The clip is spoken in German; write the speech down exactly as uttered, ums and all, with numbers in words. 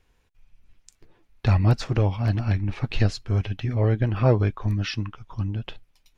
Damals wurde auch eine eigene Verkehrsbehörde, die Oregon Highway Commission, gegründet.